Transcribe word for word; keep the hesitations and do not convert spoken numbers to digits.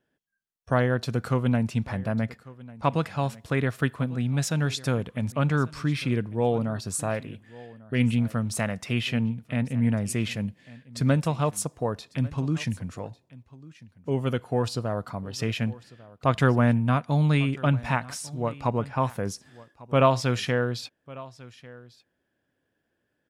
Prior to the COVID nineteen pandemic, public health played a frequently misunderstood and underappreciated role in our society, ranging from sanitation and immunization to mental health support and pollution control. Over the course of our conversation, Doctor Wen not only unpacks what public health is, but also shares